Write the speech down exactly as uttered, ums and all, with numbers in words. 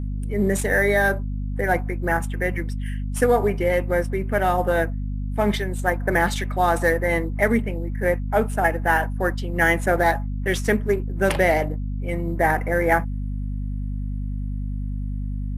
in this area, they like big master bedrooms. So what we did was we put all the functions like the master closet and everything we could outside of that fourteen nine, so that there's simply the bed in that area.